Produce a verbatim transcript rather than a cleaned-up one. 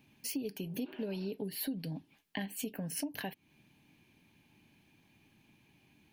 Il a aussi été déployé au Soudan ainsi qu'en Centrafrique.